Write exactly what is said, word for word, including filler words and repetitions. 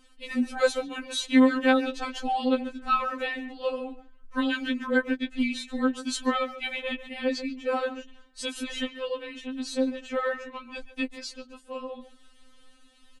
Even Thresker would skewer down the touch wall into the powder bag below. Herlington directed the piece towards the scrub, giving it, as he judged, sufficient elevation to send the charge among the thickest of the foe.